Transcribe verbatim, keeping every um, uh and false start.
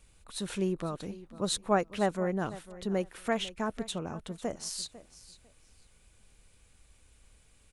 The flea-body was quite clever enough to make fresh capital out of this.